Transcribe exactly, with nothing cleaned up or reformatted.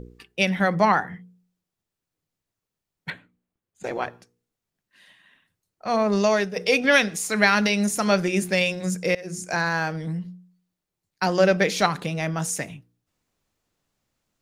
in her bar. Say what? Oh, Lord, the ignorance surrounding some of these things is um, a little bit shocking, I must say.